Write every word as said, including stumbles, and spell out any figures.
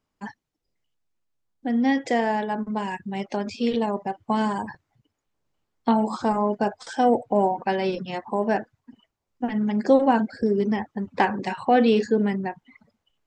มันน่าจะลำบากไหมตอนที่เราแบบว่าเอาเขาแบบเข้าออกอะไรอย่างเงี้ยเพราะแบบมันมันก็วางพื้นอ่ะมันต่ำแต่ข้อดีคือมันแบบ